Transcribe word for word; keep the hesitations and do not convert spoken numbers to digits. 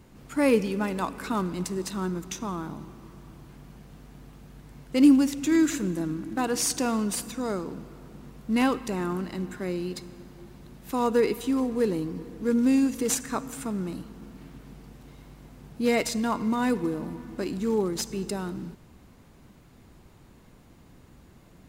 Pray that you may not come into the time of trial. Then he withdrew from them about a stone's throw, knelt down and prayed, Father, if you are willing, remove this cup from me. Yet not my will, but yours be done.